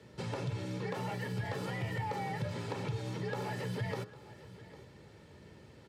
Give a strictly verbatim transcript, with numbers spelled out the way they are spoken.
You know I just said lady. You know I just said